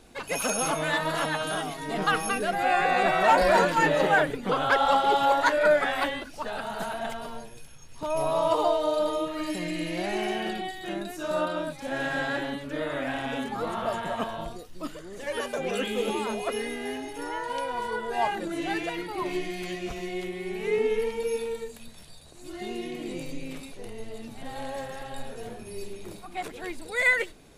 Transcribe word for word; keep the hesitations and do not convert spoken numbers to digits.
Okay, Patrice, where did